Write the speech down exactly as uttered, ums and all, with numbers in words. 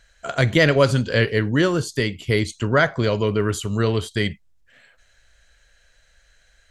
again, it wasn't a, a real estate case directly, although there was some real estate